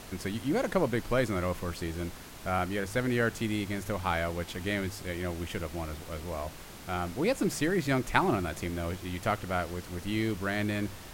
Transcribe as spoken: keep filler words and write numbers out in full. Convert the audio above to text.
And so you, you had a couple big plays in that oh four season. Um, you had a seventy-yard T D against Ohio, which again was uh, you know we should have won as, as well. Um, we had some serious young talent on that team, though. You talked about with with you, Brandon,